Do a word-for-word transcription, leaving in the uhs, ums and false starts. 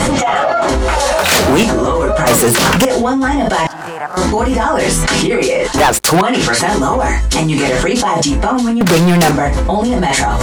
We lower prices. Get one line of five G data for forty dollars, period. That's twenty percent lower. And you get a free five G phone when you bring your number. Only at Metro.